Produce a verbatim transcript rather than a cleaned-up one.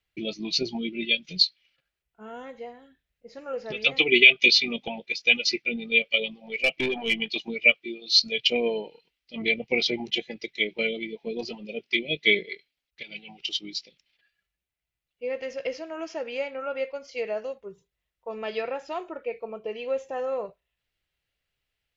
las luces muy brillantes. Ah, ya. Eso no lo No sabía. tanto brillantes, sino como que estén así prendiendo y apagando muy rápido, movimientos muy rápidos. De hecho, también por eso hay mucha gente que juega videojuegos de manera activa que, que daña mucho su vista. Fíjate, eso, eso no lo sabía y no lo había considerado, pues, con mayor razón, porque como te digo, he estado